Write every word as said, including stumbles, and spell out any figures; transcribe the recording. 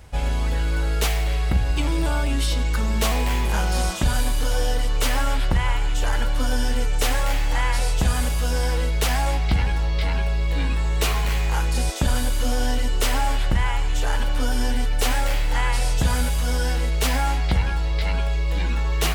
You know you should come over. I'm just tryna put it down, tryna put it down, just tryna put it down. I'm just tryna put it down, tryna put it down, just tryna put it down.